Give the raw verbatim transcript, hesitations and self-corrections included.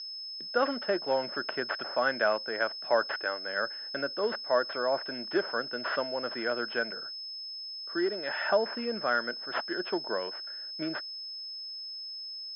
It doesn't take long for kids to find out they have parts down there, and that those parts are often different than someone of the other gender. Creating a healthy environment for spiritual growth means